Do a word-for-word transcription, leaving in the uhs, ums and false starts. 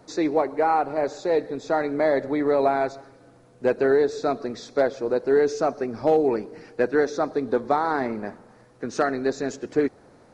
see what God has said concerning marriage, we realize that there is something special, that there is something holy, that there is something divine concerning this institution.